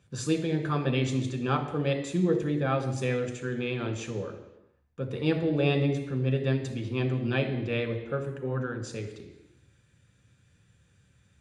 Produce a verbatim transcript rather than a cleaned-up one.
The sleeping accommodations did not permit two or three thousand sailors to remain on shore, but the ample landings permitted them to be handled night and day with perfect order and safety.